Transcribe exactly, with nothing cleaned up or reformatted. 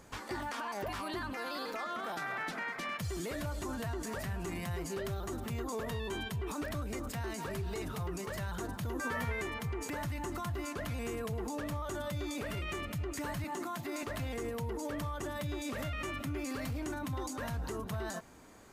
तारा बाप के गुलाम हई ले लो गुलाब जाने आई लव यू हम तो ही चाहिए हम चाहतो प्यार करे के ओ मरई है प्यार करे के ओ मरई है मिली ना मौका दोबारा।